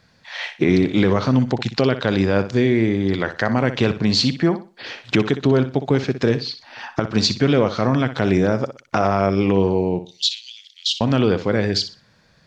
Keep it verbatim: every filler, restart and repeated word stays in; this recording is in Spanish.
Eh, le bajan un poquito la calidad de la cámara que al principio, yo que tuve el Poco F tres, al principio le bajaron la calidad a lo, a lo de afuera, es